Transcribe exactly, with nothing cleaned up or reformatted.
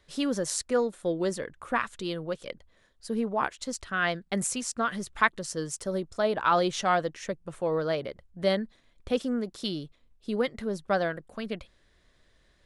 He was a skillful wizard, crafty and wicked, so he watched his time and ceased not his practices till he played Ali Shar the trick before related. Then, taking the key, he went to his brother and acquainted him